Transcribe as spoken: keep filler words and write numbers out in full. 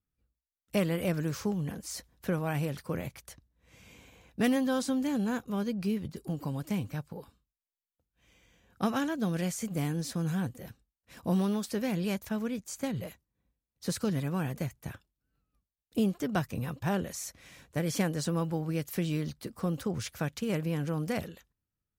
Eller evolutionens, för att vara helt korrekt. Men en dag som denna var det Gud hon kom att tänka på. Av alla de residens hon hade, om hon måste välja ett favoritställe, så skulle det vara detta. Inte Buckingham Palace, där det kändes som att bo i ett förgyllt kontorskvarter vid en rondell.